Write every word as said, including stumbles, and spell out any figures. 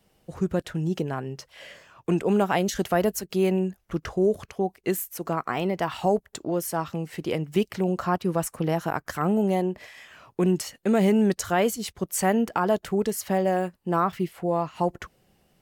auch Hypertonie genannt. Und um noch einen Schritt weiter zu gehen, Bluthochdruck ist sogar eine der Hauptursachen für die Entwicklung kardiovaskulärer Erkrankungen. Und immerhin mit dreißig Prozent aller Todesfälle nach wie vor Hauptursache